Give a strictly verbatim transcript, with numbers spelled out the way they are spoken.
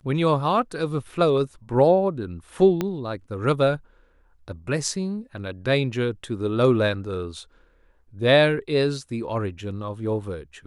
When your heart overfloweth broad and full like the river, a blessing and a danger to the lowlanders, there is the origin of your virtue.